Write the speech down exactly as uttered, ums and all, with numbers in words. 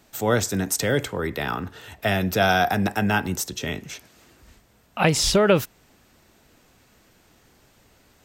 forest and its territory down, and uh, and and that needs to change. I sort of